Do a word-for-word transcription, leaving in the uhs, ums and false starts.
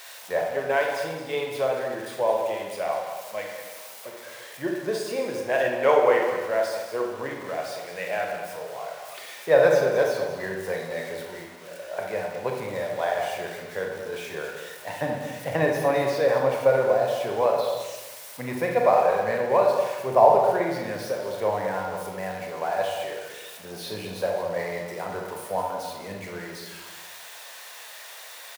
Yeah, you're nineteen games under, you're twelve games out. Like, like you're, this team is not in no way progressing. They're regressing, and they have been for a while. Yeah, that's a, that's a weird thing, Nick, is we, again, looking at last year compared to this year. And, and it's funny to say how much better last year was. When you think about it, I mean, it was, with all the craziness that was going on with the manager last year, the decisions that were made, the underperformance, the injuries,